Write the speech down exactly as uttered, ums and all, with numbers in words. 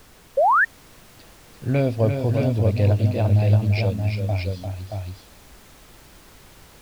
L'œuvre provient de la galerie Bernheim, Paris.